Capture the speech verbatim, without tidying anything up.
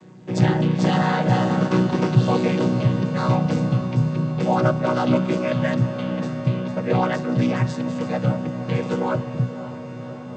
Okay, now, all of y'all are looking at them, but they all have to react together. Praise the Lord.